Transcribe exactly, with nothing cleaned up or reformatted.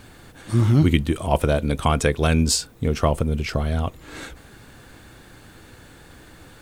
Mm-hmm. We could do, offer that in a contact lens, you know, trial for them to try out.